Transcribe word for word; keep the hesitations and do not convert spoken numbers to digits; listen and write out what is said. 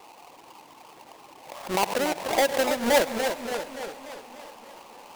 Смотреть — это любовь.